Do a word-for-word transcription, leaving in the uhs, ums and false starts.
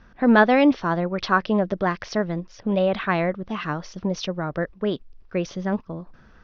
Her mother and father were talking of the black servants whom they had hired with the house of Mister Robert Waite, Grace's uncle.